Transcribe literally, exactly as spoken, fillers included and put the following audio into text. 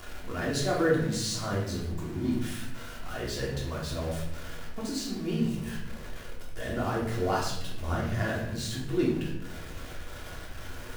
When I discovered these signs of grief, I said to myself, what does it mean? Then I clasped my hands to plead.